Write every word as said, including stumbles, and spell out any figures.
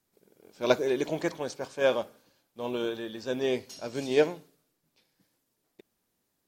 faire la, les conquêtes qu'on espère faire dans le, les, les années à venir.